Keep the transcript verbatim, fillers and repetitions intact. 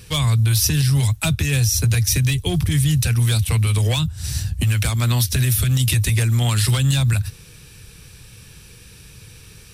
de séjour A P S d'accéder au plus vite à l'ouverture de droits. Une permanence téléphonique est également joignable